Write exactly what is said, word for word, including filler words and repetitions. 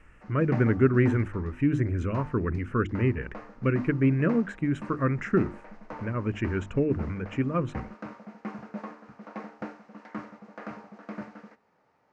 Might have been a good reason for refusing his offer when he first made it, but it could be no excuse for untruth, now that she has told him that she loves him.